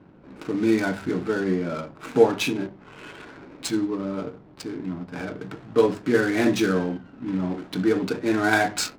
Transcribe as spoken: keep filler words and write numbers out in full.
for me, I feel very uh, fortunate to uh, to you know to have both Gary and Gerald, you know, to be able to interact